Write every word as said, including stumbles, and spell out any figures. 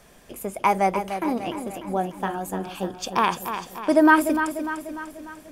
as ever, the Canon X S one thousand H S with a massive